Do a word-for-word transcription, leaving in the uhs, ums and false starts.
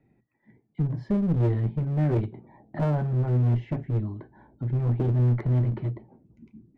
In the same year he married Ellen Maria Sheffield of New Haven, Connecticut.